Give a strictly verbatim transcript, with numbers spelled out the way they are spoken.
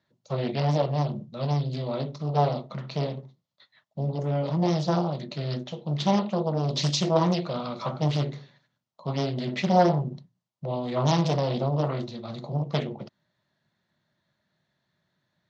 더 얘기하자면 나는 이제 와이프가 그렇게 공부를 하면서 이렇게 쪼끔 체력적으로 지치고 하니까 가끔씩 거기에 인제 필요한 뭐 영양제나 이런 거를 이제 많이 공급해 줬거든.